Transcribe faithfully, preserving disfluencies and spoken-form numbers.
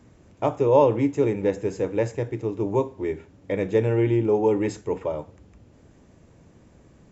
After all, retail investors have less capital to work with and a generally lower risk profile.